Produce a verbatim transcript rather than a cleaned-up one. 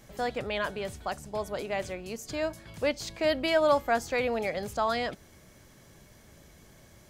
I feel like it may not be as flexible as what you guys are used to, which could be a little frustrating when you're installing it.